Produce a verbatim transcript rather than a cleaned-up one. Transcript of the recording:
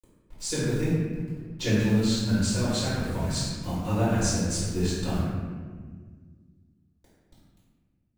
Sympathy, gentleness, and self-sacrifice are other assets of this time.